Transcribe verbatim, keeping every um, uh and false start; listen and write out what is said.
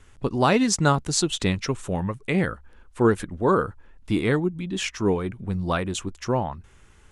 But light is not the substantial form of air, for if it were, the air would be destroyed when light is withdrawn.